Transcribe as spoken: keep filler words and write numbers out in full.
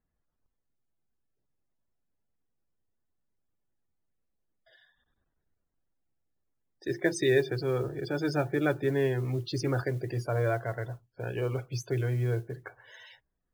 Sí, es que así es, eso, esa sensación la tiene muchísima gente que sale de la carrera. O sea, yo lo he visto y lo he vivido de cerca.